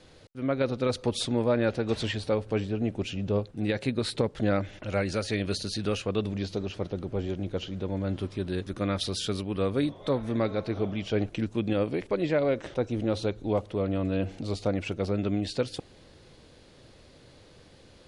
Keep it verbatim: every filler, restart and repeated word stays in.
Wymaga to teraz podsumowania tego, co się stało w październiku, czyli do jakiego stopnia realizacja inwestycji doszła do dwudziestego czwartego października, czyli do momentu, kiedy wykonawca zszedł z budowy i to wymaga tych obliczeń kilkudniowych. W poniedziałek taki wniosek uaktualniony zostanie przekazany do ministerstwa.